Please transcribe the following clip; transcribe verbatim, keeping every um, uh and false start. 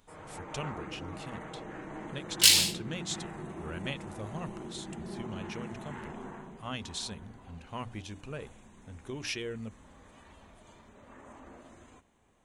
for Tunbridge in Kent. Next I went to Maidstone, where I met with a harpist with whom I joined company, I to sing and Harpy to play, and go share in the